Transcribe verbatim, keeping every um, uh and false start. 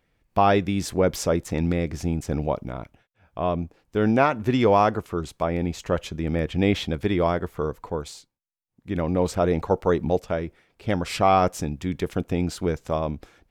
by these websites and magazines and whatnot. Um, they're not videographers by any stretch of the imagination. A videographer, of course, you know, knows how to incorporate multi-camera shots and do different things with um,